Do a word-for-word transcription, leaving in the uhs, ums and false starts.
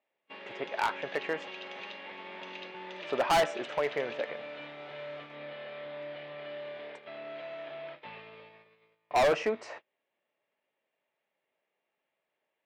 to take action pictures. So the highest is twenty frames per second. Auto shoot.